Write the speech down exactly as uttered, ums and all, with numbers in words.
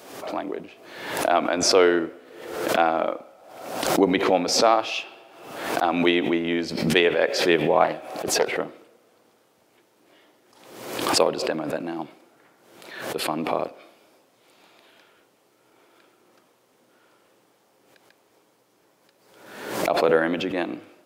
language. Um, and so uh, when we call moustache, um, we, we use v of x, v of y, et cetera. So I'll just demo that now, the fun part. Upload our image again.